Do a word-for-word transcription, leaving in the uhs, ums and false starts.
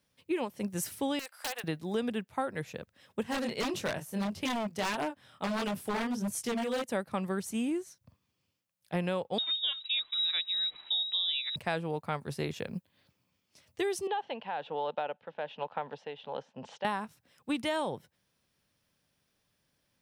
You don't think this fully accredited limited partnership would have an interest in obtaining data on what informs and stimulates our conversees? I know only casual conversation. There is nothing casual about a professional conversationalist and staff. We delve